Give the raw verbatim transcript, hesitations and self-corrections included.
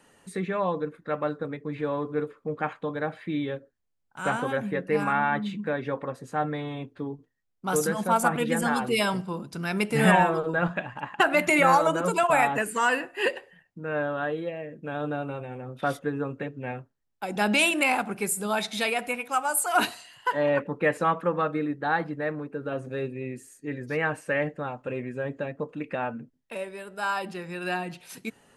Ser geógrafo, trabalho também com geógrafo, com cartografia, Ah, cartografia legal. temática, geoprocessamento, Mas tu toda não essa faz a parte de previsão do análise. tempo, tu não é Não, meteorólogo. não, não, Meteorólogo tu não não é, tu é faço. só. Não, aí é. Não, não, não, não, não. Não faço previsão do tempo, não. Ainda bem, né? Porque senão eu acho que já ia ter reclamação. É, porque essa é uma probabilidade, né? Muitas das vezes eles nem acertam a previsão, então é complicado. É verdade, é verdade.